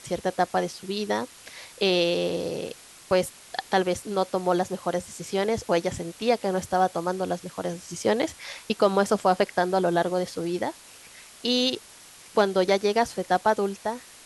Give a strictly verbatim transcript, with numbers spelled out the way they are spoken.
cierta etapa de su vida, eh, pues tal vez no tomó las mejores decisiones o ella sentía que no estaba tomando las mejores decisiones y cómo eso fue afectando a lo largo de su vida. Y cuando ya llega a su etapa adulta,